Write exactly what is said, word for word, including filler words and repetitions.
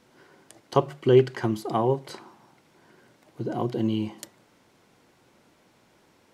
top plate comes out without any